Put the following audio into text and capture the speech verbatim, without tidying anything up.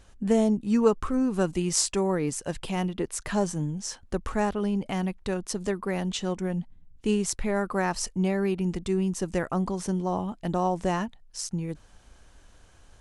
Then you approve of these stories of candidates' cousins, the prattling anecdotes of their grandchildren, these paragraphs narrating the doings of their uncles-in-law, and all that? Sneered